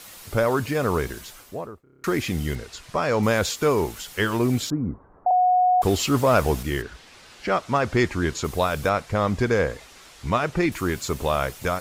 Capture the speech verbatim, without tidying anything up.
power generators, water filtration units, biomass stoves, heirloom seeds, survival gear. Shop my patriot supply dot com today. my patriot supply dot com